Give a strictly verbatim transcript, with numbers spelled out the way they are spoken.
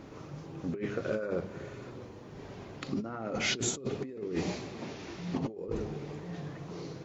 на шестьсот первый год